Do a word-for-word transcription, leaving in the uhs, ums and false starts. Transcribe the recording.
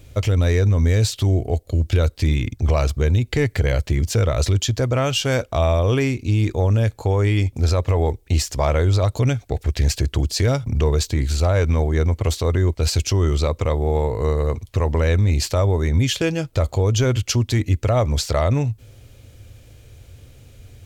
Dakle, na jednom mjestu okupljati glazbenike, kreativce, različite branše, ali i one koji zapravo i stvaraju zakone, poput institucija, dovesti ih zajedno u jednu prostoriju da se čuju zapravo e, problemi i stavovi i mišljenja. Također čuti i pravnu stranu.